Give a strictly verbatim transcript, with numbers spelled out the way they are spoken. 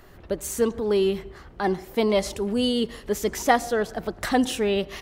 but simply unfinished. We, the successors of a country